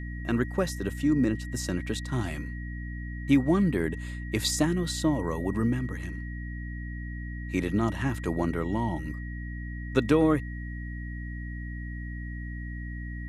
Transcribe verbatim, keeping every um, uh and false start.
and requested a few minutes of the senator's time. He wondered if Sanosoro would remember him. He did not have to wonder long. The door